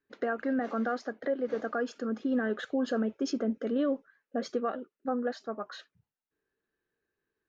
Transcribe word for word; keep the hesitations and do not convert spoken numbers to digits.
Pea kümmekond aastat trellide taga istunud Hiina üks kuulsamaid dissidente Liu lasti vanglast vabaks.